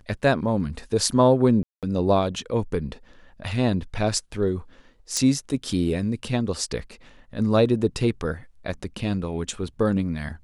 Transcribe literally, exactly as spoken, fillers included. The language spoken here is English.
At that moment, the small window in the lodge opened. A hand passed through, seized the key and the candlestick, and lighted the taper at the candle which was burning there.